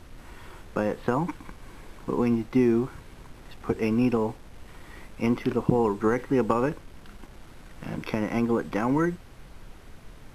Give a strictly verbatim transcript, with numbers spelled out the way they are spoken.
by itself. What we need to do is put a needle into the hole directly above it and kind of angle it downward.